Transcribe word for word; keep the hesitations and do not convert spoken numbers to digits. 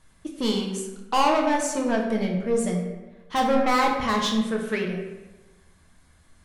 Thieves, all of us who have been in prison, have a mad passion for freedom.